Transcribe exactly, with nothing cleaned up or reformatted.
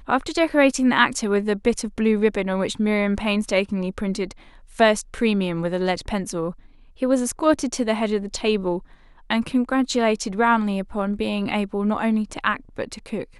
After decorating the actor with a bit of blue ribbon on which Miriam painstakingly printed First Premium with a lead pencil, he was escorted to the head of the table and congratulated roundly upon being able not only to act but to cook.